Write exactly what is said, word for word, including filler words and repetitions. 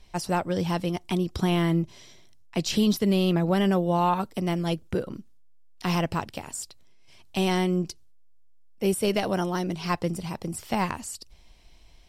without really having any plan. I changed the name. I went on a walk, and then like, boom, I had a podcast. And they say that when alignment happens, it happens fast.